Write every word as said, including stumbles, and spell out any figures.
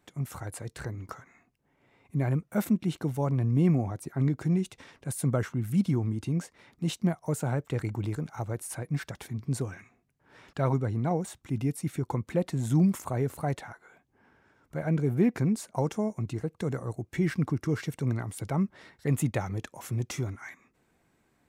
und Freizeit trennen können. In einem öffentlich gewordenen Memo hat sie angekündigt, dass zum Beispiel Videomeetings nicht mehr außerhalb der regulären Arbeitszeiten stattfinden sollen. Darüber hinaus plädiert sie für komplette Zoom-freie Freitage. Bei André Wilkens, Autor und Direktor der Europäischen Kulturstiftung in Amsterdam, rennt sie damit offene Türen ein.